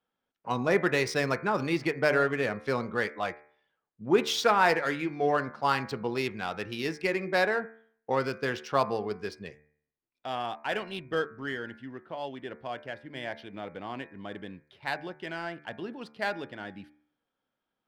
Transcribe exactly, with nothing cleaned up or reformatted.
on Labor Day saying like, no, the knee's getting better every day. I'm feeling great. Like, which side are you more inclined to believe now, that he is getting better or that there's trouble with this knee? Uh, I don't need Bert Breer. And if you recall, we did a podcast. You may actually not have been on it. It might have been Kadlick and I. I believe it was Kadlick and I, the